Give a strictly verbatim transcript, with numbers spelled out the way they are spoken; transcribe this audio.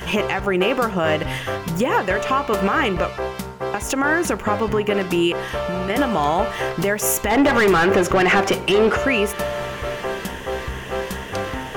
hit every neighborhood, yeah, they're top of mind, but customers are probably going to be minimal. Their spend every month is going to have to increase.